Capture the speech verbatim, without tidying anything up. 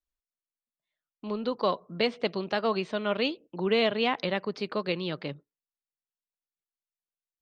Munduko beste puntako gizon horri gure herria erakutsiko genioke.